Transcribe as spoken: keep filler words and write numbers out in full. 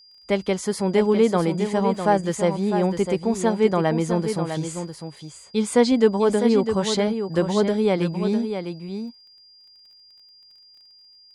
telles qu'elles se sont déroulées dans les différentes phases de sa vie et ont été conservées dans la maison de son fils. Il s'agit de broderies au crochet, de broderies à l'aiguille,